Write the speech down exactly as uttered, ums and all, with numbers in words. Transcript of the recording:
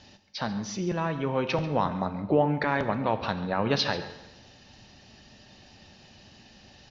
陳師奶要去中環民光街搵個朋友一齊